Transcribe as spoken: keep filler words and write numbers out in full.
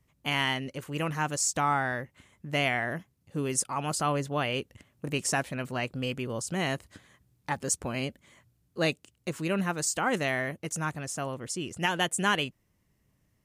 And if we don't have a star there who is almost always white, with the exception of like maybe Will Smith at this point, like if we don't have a star there, it's not going to sell overseas. Now, that's not a